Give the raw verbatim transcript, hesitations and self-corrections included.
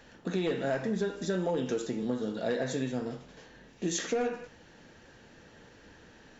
Okay, yeah, I think this one, this one more interesting. I ask you this one. Huh? Describe